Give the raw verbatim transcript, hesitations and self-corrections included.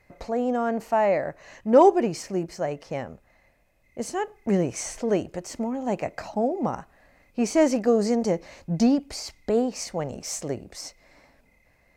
plane on fire. Nobody sleeps like him. It's not really sleep. It's more like a coma. He says he goes into deep space when he sleeps.